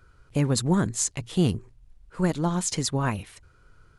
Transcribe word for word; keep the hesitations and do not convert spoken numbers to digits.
There was once a king who had lost his wife.